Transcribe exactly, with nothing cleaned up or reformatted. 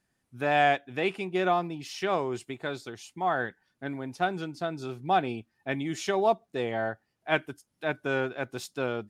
that they can get on these shows because they're smart and win tons and tons of money, and you show up there at the at the at the, the